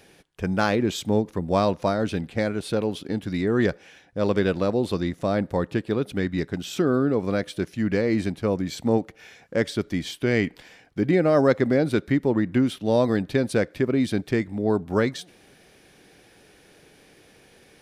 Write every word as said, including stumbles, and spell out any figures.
Tonight, as smoke from wildfires in Canada settles into the area, elevated levels of the fine particulates may be a concern over the next few days until the smoke exit the state. The D N R recommends that people reduce long or intense activities and take more breaks.